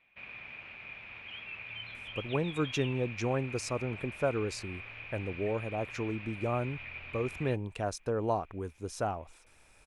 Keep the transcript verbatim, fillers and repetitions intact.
But when Virginia joined the Southern Confederacy and the war had actually begun, both men cast their lot with the South.